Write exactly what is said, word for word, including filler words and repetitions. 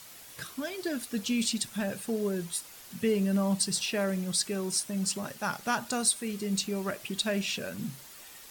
kind of the duty to pay it forward, being an artist, sharing your skills, things like that, that does feed into your reputation.